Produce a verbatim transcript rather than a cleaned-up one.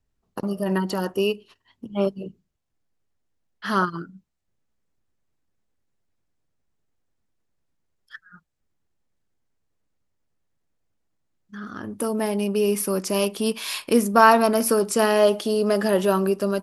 नहीं करना चाहती। नहीं। हाँ। हाँ, तो मैंने भी यही सोचा है कि इस बार मैंने सोचा है कि मैं घर जाऊंगी तो मैं